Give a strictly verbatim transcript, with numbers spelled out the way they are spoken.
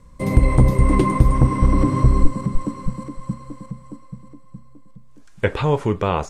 A powerful bass